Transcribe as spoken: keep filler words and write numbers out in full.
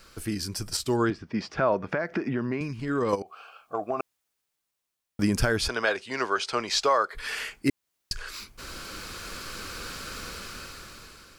and to the stories that these tell. The fact that your main hero or one of the entire cinematic universe, Tony Stark, is